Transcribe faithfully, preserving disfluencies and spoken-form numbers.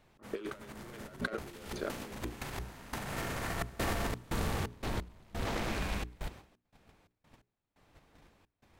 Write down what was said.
elkar bilatzea.